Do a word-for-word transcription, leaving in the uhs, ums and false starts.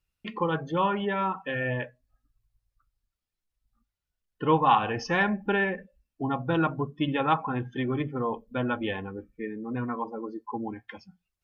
piccola gioia è trovare sempre una bella bottiglia d'acqua nel frigorifero bella piena, perché non è una cosa così comune a casa mia.